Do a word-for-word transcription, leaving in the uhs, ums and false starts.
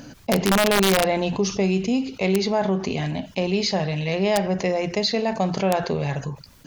Etimologiaren ikuspegitik, elizbarrutian elizaren legeak bete daitezela kontrolatu behar du.